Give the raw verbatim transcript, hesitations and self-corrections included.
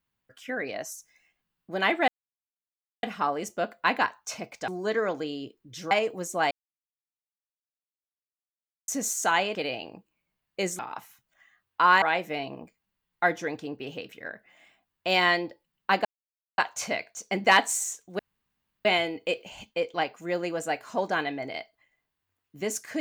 curious. When I read Holly's book, I got ticked off. Literally, I was like, society is off. I'm driving our drinking behavior. And I got, got ticked. And that's when it, it like really was like, hold on a minute. This could